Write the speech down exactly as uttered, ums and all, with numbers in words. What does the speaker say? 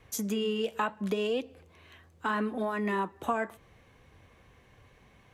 The update. I'm on uh, part